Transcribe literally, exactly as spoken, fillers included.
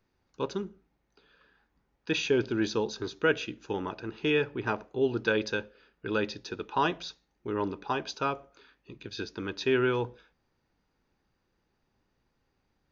button. This shows the results in spreadsheet format, and here we have all the data related to the pipes. We're on the Pipes tab. It gives us the material,